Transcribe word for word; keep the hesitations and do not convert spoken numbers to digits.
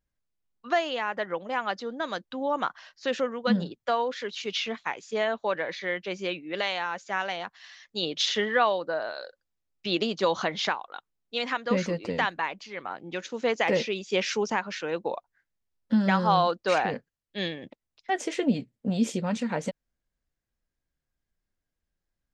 胃啊的容量啊就那么多嘛，所以说如果嗯。你都是去吃海鲜或者是这些鱼类啊、虾类啊，你吃肉的比例就很少了，因为它们都对对对。属于蛋白质嘛，你就除非再对。吃一些蔬菜和水果。然嗯，后对，是。嗯。那其实你你喜欢吃海鲜。